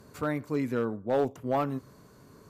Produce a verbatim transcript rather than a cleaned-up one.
Frankly, they're both one